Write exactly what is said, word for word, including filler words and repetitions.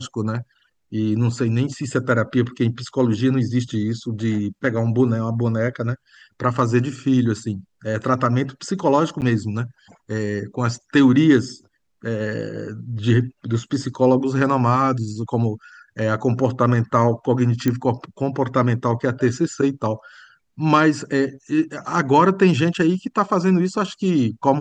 né? E não sei nem se isso é terapia, porque em psicologia não existe isso de pegar um boneco, uma boneca, né, para fazer de filho, assim. É tratamento psicológico mesmo, né? É, com as teorias é, de, dos psicólogos renomados, como é, a comportamental, cognitivo comportamental, que é a T C C e tal. Mas é, e- agora tem gente aí que está fazendo isso, acho que como